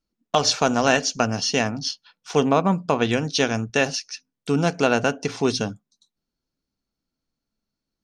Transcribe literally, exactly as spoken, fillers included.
Els fanalets venecians formaven pavellons gegantescs d'una claredat difusa.